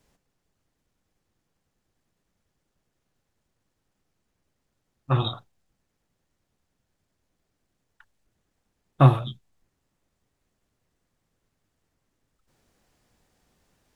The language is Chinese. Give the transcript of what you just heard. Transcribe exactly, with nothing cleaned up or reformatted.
啊啊